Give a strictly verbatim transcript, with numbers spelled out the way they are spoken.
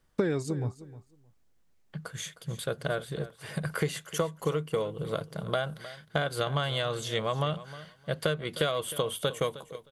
Da yazı mı? Kış kimse tercih etmiyor. Kış çok kuru ki oldu zaten. Ben her zaman yazcıyım ama ya tabii ki Ağustos'ta çok